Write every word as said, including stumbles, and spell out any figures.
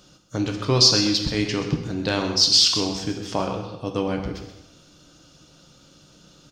And of course I use page up and down to scroll through the file, although I prefer